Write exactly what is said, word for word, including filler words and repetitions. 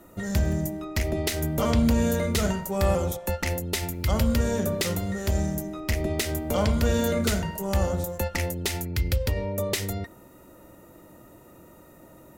Amen, ngakwazi. Amen, amen. Amen, ngakwazi.